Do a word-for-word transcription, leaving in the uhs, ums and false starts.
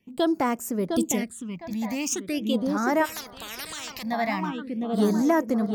income tax വെട്ടിച്ച് വിദേശത്തേക്ക് ധാരാളം പണം അയക്കുന്നവരാണ് എല്ലാത്തിനും